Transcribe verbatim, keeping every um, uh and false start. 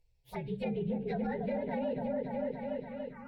साठी